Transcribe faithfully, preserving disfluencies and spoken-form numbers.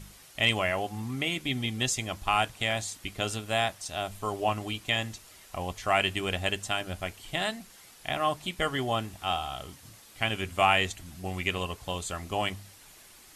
Anyway, I will maybe be missing a podcast because of that uh, for one weekend. I will try to do it ahead of time if I can, and I'll keep everyone uh, kind of advised when we get a little closer. I'm going